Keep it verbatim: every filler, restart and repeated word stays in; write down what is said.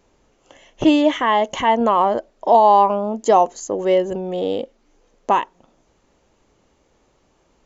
He had carried on jobs with me, but